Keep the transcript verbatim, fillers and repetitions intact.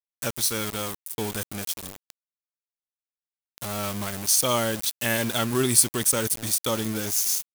episode of Full Definition. Uh, my name is Sarge, and I'm really super excited to be starting this